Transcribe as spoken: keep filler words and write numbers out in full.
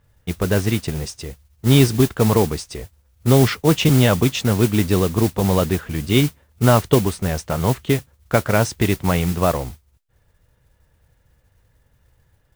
и подозрительности, ни избытком робости, но уж очень необычно выглядела группа молодых людей на автобусной остановке как раз перед моим двором.